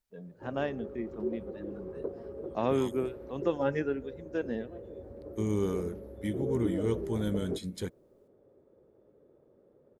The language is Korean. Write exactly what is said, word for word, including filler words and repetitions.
하나에는 거의 독립을 했는데 아유 그 돈도 많이 들고 힘드네요. 그 미국으로 유학 보내면 진짜